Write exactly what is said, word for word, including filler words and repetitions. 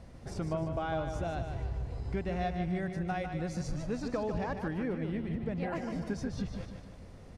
Simone Biles, uh, good to have you here tonight. And this is this is old hat for you. I mean, you, you've been here. This is.